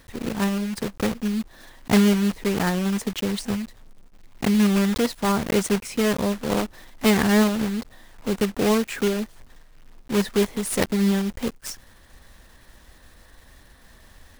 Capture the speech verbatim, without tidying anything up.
three islands of Britain, and even three islands adjacent. And he named his fort Ezixia Ovo, an island where the boar Truith was with his seven young pigs.